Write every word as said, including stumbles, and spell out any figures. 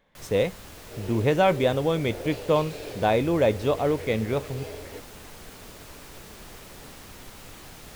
ছে দুহেজাৰ বিয়ানব্বৈ matric ton দাইলো ৰাজ্য আৰু কেন্দ্ৰীয়